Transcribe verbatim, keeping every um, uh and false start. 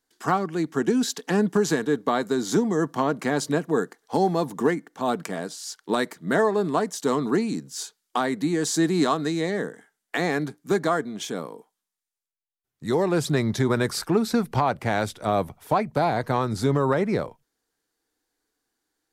Proudly produced and presented by the Zoomer Podcast Network, home of great podcasts like Marilyn Lightstone Reads, Idea City on the Air, and The Garden Show. You're listening to an exclusive podcast of Fight Back on Zoomer Radio.